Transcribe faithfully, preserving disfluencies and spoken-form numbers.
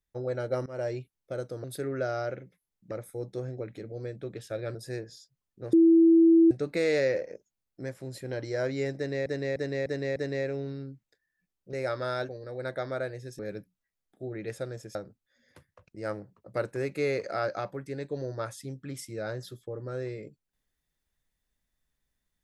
una buena cámara ahí para tomar un celular, tomar fotos en cualquier momento que salga. Entonces, no sé, siento que me funcionaría bien tener, tener, tener, tener, tener un de gama alta, con una buena cámara en ese poder cubrir esa necesidad, digamos. Aparte de que a- Apple tiene como más simplicidad en su forma de